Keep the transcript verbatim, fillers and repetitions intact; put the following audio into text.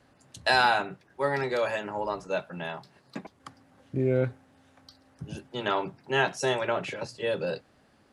Um, we're gonna go ahead and hold on to that for now. Yeah. You know, not saying we don't trust you, but